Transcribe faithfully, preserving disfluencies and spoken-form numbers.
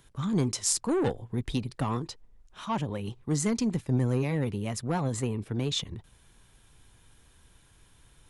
Gone into school, repeated Gaunt, haughtily, resenting the familiarity as well as the information.